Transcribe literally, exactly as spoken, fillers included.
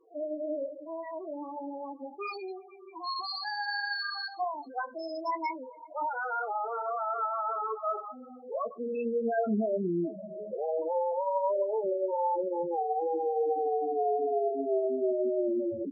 وقيل من